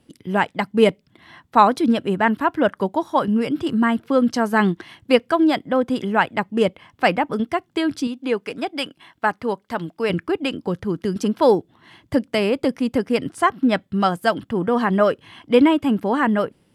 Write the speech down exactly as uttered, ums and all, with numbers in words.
loại đặc biệt. Phó chủ nhiệm Ủy ban Pháp luật của Quốc hội Nguyễn Thị Mai Phương cho rằng, việc công nhận đô thị loại đặc biệt phải đáp ứng các tiêu chí điều kiện nhất định và thuộc thẩm quyền quyết định của Thủ tướng Chính phủ. Thực tế, từ khi thực hiện sáp nhập mở rộng thủ đô Hà Nội, đến nay thành phố Hà Nội